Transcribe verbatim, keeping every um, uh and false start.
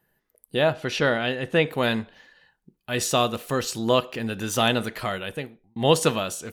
Yeah, for sure. I, I think when I saw the first look and the design of the card, I think most of us, if